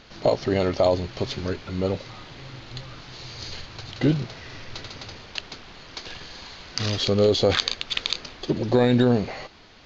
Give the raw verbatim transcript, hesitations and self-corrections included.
About three hundred thousand, puts them right in the middle. Good. Also notice I took my grinder and